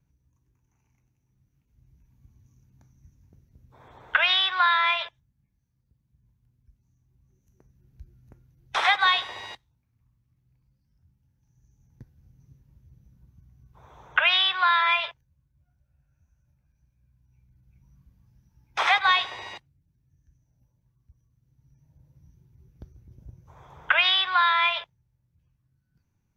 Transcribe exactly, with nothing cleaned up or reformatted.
Green light. Red light. Green light. Red light. Green light.